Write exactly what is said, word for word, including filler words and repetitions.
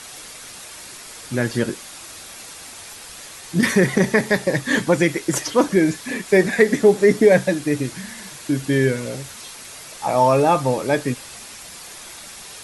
L'Algérie. Bon, ça a été- je pense que ça n'a pas été mon pays, voilà, c'était. C'était, euh, Alors là, bon, là, t'es